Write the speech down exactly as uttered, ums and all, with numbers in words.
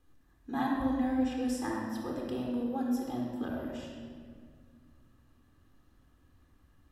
Man will nourish your sands where the game will once again flourish.